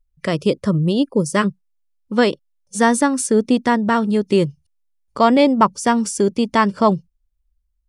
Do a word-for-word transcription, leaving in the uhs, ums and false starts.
cải thiện thẩm mỹ của răng. Vậy, giá răng sứ titan bao nhiêu tiền? Có nên bọc răng sứ titan không?